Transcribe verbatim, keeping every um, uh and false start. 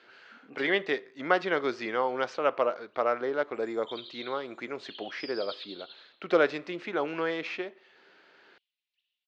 Praticamente immagina così, no? Una strada para- parallela con la riga continua in cui non si può uscire dalla fila. Tutta la gente in fila, uno esce,